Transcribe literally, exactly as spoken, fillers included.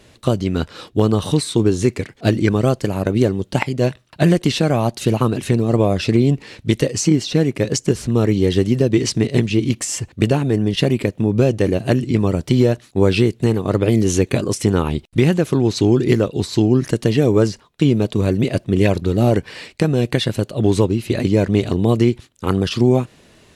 قادمة، ونخص بالذكر الإمارات العربية المتحدة التي شرعت في العام ألفين وأربعة وعشرين بتأسيس شركة استثمارية جديدة باسم إم جي إكس بدعم من شركة مبادلة الإماراتية وجي اثنين وأربعين للذكاء الاصطناعي، بهدف الوصول إلى أصول تتجاوز قيمتها المئة مليار دولار. كما كشفت أبو ظبي في أيار ماي الماضي عن مشروع